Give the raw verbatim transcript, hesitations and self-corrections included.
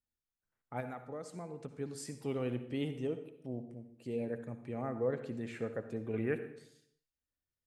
Aí na próxima luta pelo cinturão ele perdeu, tipo, porque era campeão agora, que deixou a categoria.